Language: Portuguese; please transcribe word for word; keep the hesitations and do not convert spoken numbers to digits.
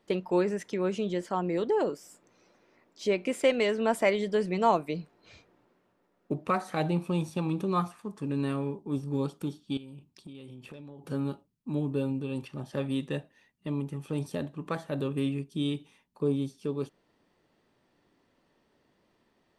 tem coisas que hoje em dia você fala, meu Deus, tinha que ser mesmo uma série de dois mil e nove. O passado influencia muito o nosso futuro, né? O- Os gostos que, que a gente vai moldando, moldando durante a nossa vida é muito influenciado pelo passado. Eu vejo que coisas que eu gostava